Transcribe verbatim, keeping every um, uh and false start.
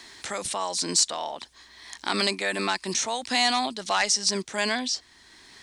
profiles installed. I'm going to go to my control panel, devices and printers.